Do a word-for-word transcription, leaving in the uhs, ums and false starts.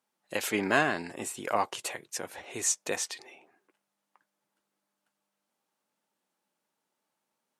Every man is the architect of his destiny.